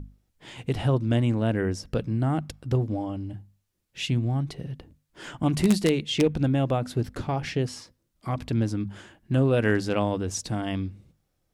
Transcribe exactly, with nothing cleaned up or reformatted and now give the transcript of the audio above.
It held many letters, but not the one she wanted. On Tuesday, she opened the mailbox with cautious optimism. No letters at all this time.